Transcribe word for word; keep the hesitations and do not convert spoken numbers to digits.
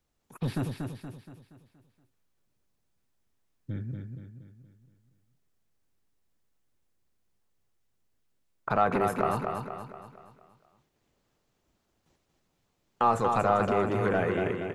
うんうんうんうん。唐揚げですか？ああー、そう、唐揚げ、エビフライ。